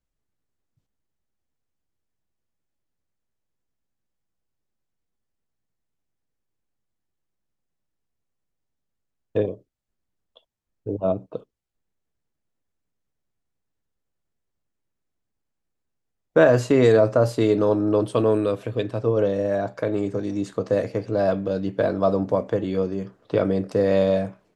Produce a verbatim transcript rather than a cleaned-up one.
Sì, esatto. Beh, sì, in realtà sì, non, non sono un frequentatore accanito di discoteche, club, dipende, vado un po' a periodi. Ultimamente